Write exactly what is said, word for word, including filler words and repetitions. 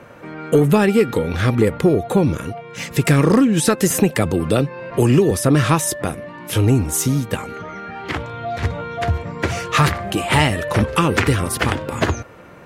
Och varje gång han blev påkommen fick han rusa till snickarboden och låsa med haspen från insidan. Hack i häl kom alltid hans pappa.